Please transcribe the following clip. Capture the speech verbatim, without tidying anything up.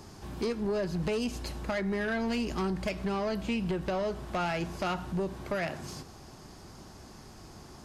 It was based primarily on technology developed by Softbook Press.